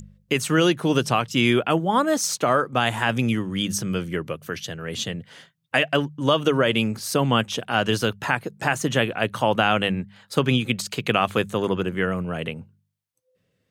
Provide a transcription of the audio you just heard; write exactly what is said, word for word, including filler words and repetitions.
It's really cool to talk to you. I want to start by having you read some of your book, First Generation. I, I love the writing so much. Uh, there's a pack, passage I, I called out and I was hoping you could just kick it off with a little bit of your own writing.